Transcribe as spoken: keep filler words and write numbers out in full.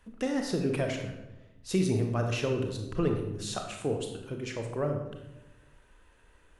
There, said Lukashka, seizing him by the shoulders and pulling him with such force that Ergushov groaned.